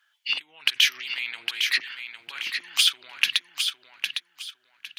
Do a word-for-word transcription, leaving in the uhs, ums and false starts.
He wanted to remain awake, but he also wanted, also wanted, also wanted.